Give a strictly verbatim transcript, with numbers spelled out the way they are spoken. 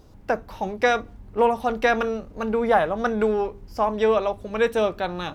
แต่ของแกโรงละครแกมันมันดูใหญ่แล้วมันดูซ้อมเยอะเราคงไม่ได้เจอกันน่ะ